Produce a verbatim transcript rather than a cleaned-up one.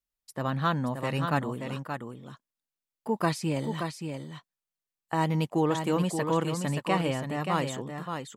Stävan Hannoverin kaduilla. kaduilla. Kuka siellä? Kuka siellä? Ääneni kuulosti Ääneni omissa kuulosti korvissani käheältä ja vaisulta.